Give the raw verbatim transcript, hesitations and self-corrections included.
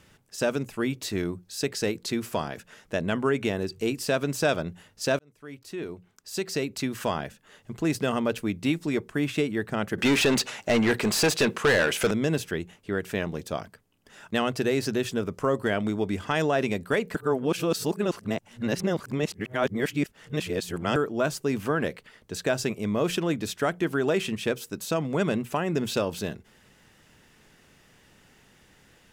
seven three two, six eight two five. That number again is eight seven seven, seven three two, six eight two five. And please know how much we deeply appreciate your contributions and your consistent prayers for the ministry here at Family Talk. Now, on today's edition of the program, we will be highlighting a great Leslie Vernick, discussing emotionally destructive relationships that some women find themselves in.